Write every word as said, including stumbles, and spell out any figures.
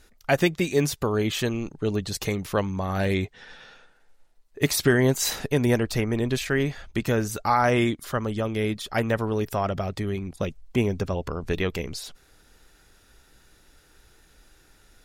I think the inspiration really just came from my experience in the entertainment industry, because I, from a young age, I never really thought about doing, like, being a developer of video games.